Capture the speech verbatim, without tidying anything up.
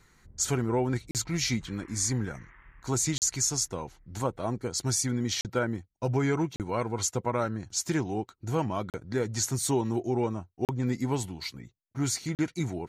сформированных исключительно из землян. Классический состав: два танка с массивными щитами, обоерукий варвар с топорами, стрелок, два мага для дистанционного урона, огненный и воздушный, плюс хиллер и вор